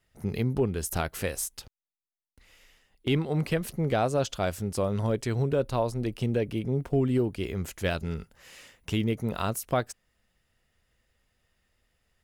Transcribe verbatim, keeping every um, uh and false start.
im Bundestag fest. Im umkämpften Gazastreifen sollen heute Hunderttausende Kinder gegen Polio geimpft werden. Kliniken, Arztpraxen